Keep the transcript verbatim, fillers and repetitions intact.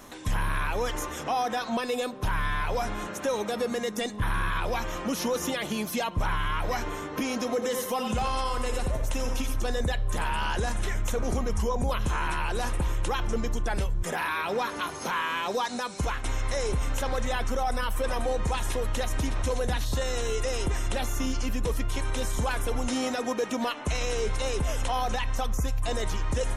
Cowards, all that money and power. Still give a minute and hour. Musho see a him for power. Been doing this for long, nigga. Still keep spending that dollar. Sebu hunde kro mu hala. Rap no mikuta no grawa. Apawa na ba. Hey, somebody I grow now feel more bass, so just keep throwing that shade. Hey, let's see if you go if you keep this swag. So when you na go be do my age. Hey, all that toxic energy.